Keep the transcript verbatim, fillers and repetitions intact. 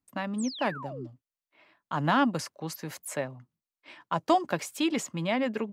с нами не так давно. Она об искусстве в целом. О том, как стили сменяли друг